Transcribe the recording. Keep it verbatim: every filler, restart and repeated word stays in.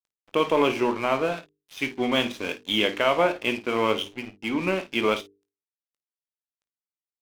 Tota la jornada s'hi comença i acaba entre les vint-i-una i les